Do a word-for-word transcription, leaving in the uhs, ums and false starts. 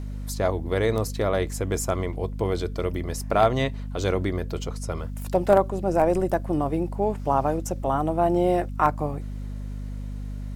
vzťahu k verejnosti, ale aj k sebe samým odpoveď, že to robíme správne a že robíme to, čo chceme. V tomto roku sme zaviedli takú novinku, plávajúce plánovanie. Ako